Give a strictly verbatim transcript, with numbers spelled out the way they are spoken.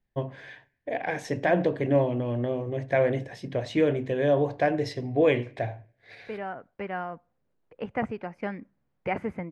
Hace tanto que no, no, no, no estaba en esta situación y te veo a vos tan desenvuelta. Pero, pero, ¿esta situación te hace sentir